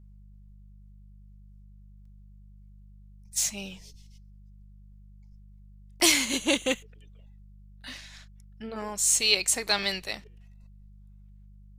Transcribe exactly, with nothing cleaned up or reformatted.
Sí. No, sí, exactamente.